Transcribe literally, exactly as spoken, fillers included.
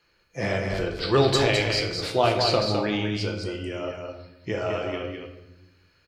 and the drill tanks and the flying submarines and the uh, yeah, you know,